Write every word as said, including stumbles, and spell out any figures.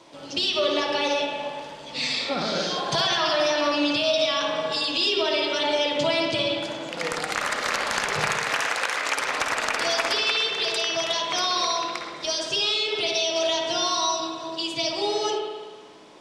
Vivo en la calle. Todos me llaman Mireia y vivo en el barrio del Puente. Yo siempre llevo razón, yo siempre llevo razón y según